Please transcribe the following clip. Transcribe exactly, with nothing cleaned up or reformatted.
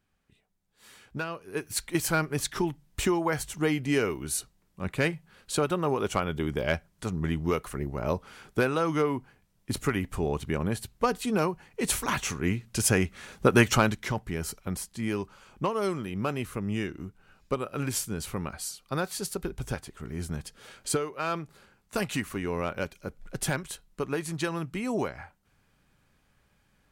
Now, it's it's um it's called Pure West Radios, okay? So I don't know what they're trying to do there. It doesn't really work very well. Their logo is pretty poor, to be honest. But, you know, it's flattery to say that they're trying to copy us and steal not only money from you, but uh, listeners from us. And that's just a bit pathetic, really, isn't it? So, um, thank you for your uh, uh, attempt. But, ladies and gentlemen, be aware.